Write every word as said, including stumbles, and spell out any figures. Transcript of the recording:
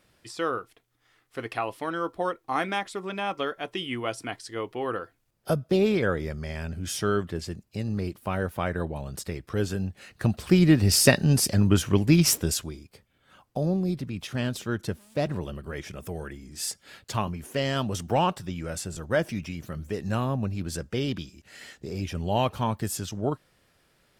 served. For the California Report, I'm Max Rivlin-Nadler at the U S Mexico border. A Bay Area man who served as an inmate firefighter while in state prison completed his sentence and was released this week, only to be transferred to federal immigration authorities. Tommy Pham was brought to the U S as a refugee from Vietnam when he was a baby. The Asian Law Caucus is working